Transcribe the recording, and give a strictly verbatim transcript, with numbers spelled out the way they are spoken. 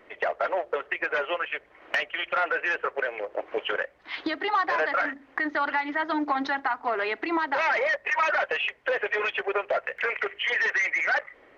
Alta. Nu, îmi strică de zonă și mi-am chinuit un an de zile să punem în funcțiune. E prima dată când, când se organizează un concert acolo, e prima dată. Da, e prima dată și trebuie să fie un început în toate. Sunt cincizeci de indignați